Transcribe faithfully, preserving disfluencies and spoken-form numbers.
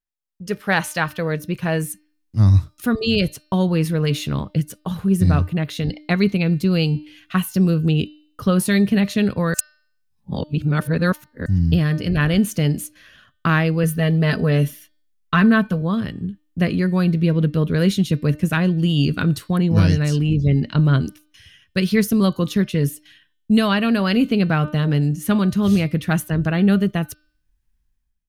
depressed afterwards because oh. for me, it's always relational. It's always yeah. about connection. Everything I'm doing has to move me closer in connection or be further. Mm. And in that instance, I was then met with, I'm not the one that you're going to be able to build a relationship with because I leave. I'm twenty-one right. and I leave in a month. But here's some local churches. No, I don't know anything about them. And someone told me I could trust them, but I know that that's